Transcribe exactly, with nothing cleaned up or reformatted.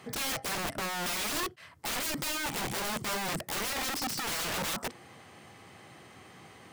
in May, everything and anything you've ever wanted to know about the